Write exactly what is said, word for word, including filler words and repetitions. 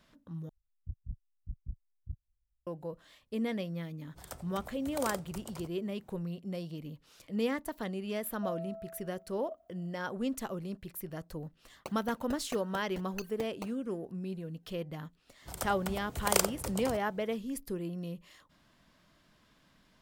ĩna na inyanya mwaka-inĩ wa ngiri igĩrĩ na ikũmi na igĩrĩ nĩ yatabanirie Summer Olympics ithatũ na Winter Olympics ithatũ. Mathako macio marĩ mahũthĩre euro mirioni kenda. Taũni ya Paris nĩyo ya mbere history-inĩ